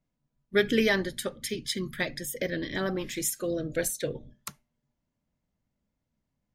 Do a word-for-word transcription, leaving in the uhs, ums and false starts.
Ridley undertook teaching practice at an elementary school in Bristol.